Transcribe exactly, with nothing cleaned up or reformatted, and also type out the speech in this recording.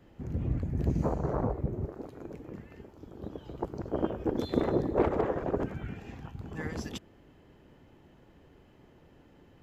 There is a